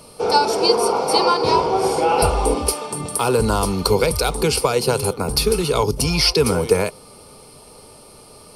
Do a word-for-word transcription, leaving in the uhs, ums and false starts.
Da spielt Tillmann ja. ja. Alle Namen korrekt abgespeichert hat natürlich auch die Stimme der